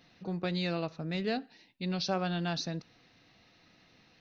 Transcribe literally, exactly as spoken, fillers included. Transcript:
companyia de la femella i no saben anar sense